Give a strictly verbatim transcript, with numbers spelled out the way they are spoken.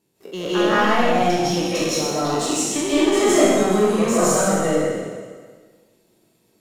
A I and deepfake technologies. Can you just like overview for some of the